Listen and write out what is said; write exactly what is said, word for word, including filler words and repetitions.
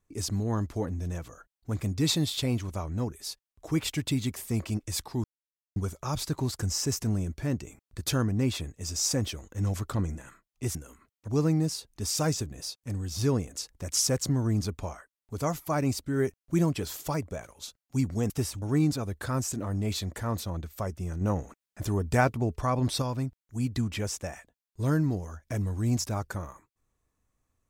is more important than ever. When conditions change without notice, quick strategic thinking is crucial. With obstacles consistently impending, determination is essential in overcoming them. It's them. Willingness, decisiveness, and resilience that sets Marines apart. With our fighting spirit, we don't just fight battles, we win. This Marines are the constant our nation counts on to fight the unknown. And through adaptable problem solving, we do just that. Learn more at marines dot com.